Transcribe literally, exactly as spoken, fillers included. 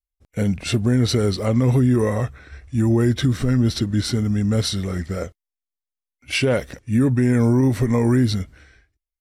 And Sabrina says, I know who you are. You're way too famous to be sending me messages like that. Shaq, you're being rude for no reason.